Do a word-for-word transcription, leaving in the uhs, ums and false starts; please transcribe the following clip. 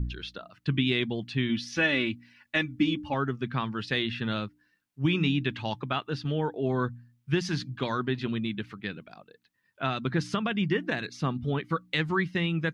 stuff to be able to say and be part of the conversation of, we need to talk about this more, or this is garbage and we need to forget about it. Uh, because somebody did that at some point for everything that